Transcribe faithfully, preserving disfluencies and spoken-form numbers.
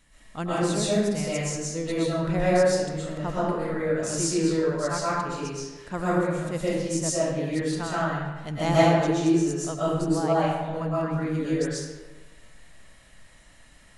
Under the circumstances, there is no comparison between the public career of Caesar or Socrates, covering from fifty to seventy years of time, and that of Jesus, of whose life only one brief years.